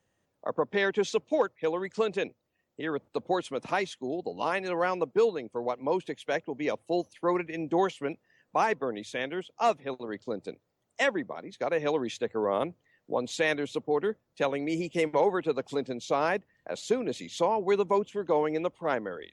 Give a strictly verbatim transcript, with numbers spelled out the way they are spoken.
are prepared to support Hillary Clinton. Here at the Portsmouth High School, the line is around the building for what most expect will be a full-throated endorsement by Bernie Sanders of Hillary Clinton. Everybody's got a Hillary sticker on. One Sanders supporter telling me he came over to the Clinton side as soon as he saw where the votes were going in the primaries.